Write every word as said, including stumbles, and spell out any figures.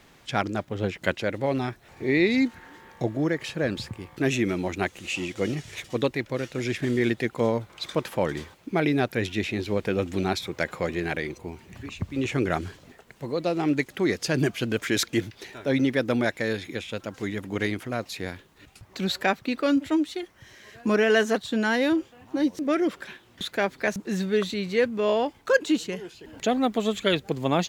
czarna porzeczka czerwona i ogórek śremski. Na zimę można kisić go, nie? Bo do tej pory to żeśmy mieli tylko spod folii. Malina też dziesięć złotych do dwunastu tak chodzi na rynku. dwieście pięćdziesiąt gram. Pogoda nam dyktuje cenę przede wszystkim. No i nie wiadomo jaka jeszcze ta pójdzie w górę inflacja. Truskawki kończą się, morele zaczynają, no i borówka. Truskawka zwyż idzie, bo kończy się. Czarna porzeczka jest po dwanaście.